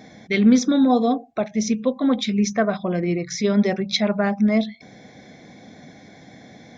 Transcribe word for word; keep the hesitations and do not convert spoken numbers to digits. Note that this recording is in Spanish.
Del mismo modo, participó como chelista bajo la dirección de Richard Wagner.